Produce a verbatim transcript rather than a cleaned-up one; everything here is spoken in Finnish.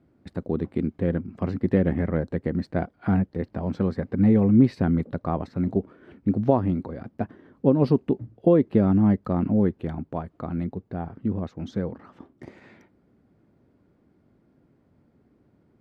Sitä kuitenkin teidän, varsinkin teidän herrojen tekemistä äänitteistä on sellaisia, että ne ei ole missään mittakaavassa niin kuin, niin kuin vahinkoja. Että on osuttu oikeaan aikaan oikeaan paikkaan, niin kuin tämä Juha sun seuraava.